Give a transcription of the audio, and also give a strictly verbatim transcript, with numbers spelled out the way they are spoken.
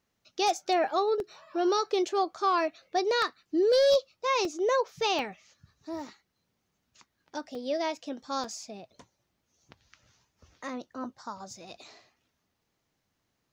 gets their own remote control car, but not me? That is no fair. Okay, you guys can pause it. I mean, unpause it.